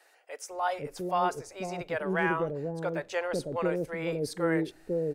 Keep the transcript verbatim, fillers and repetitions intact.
It's light, it's fast, it's easy to get around. It's got that generous one oh three Scurridge